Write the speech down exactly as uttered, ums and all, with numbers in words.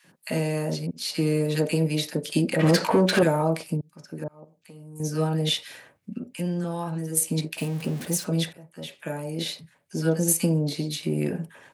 Eh, a gente já tem visto aqui é muito cultural aqui em Portugal, tem zonas enormes, assim, de camping, principalmente perto das praias, zonas, assim, de de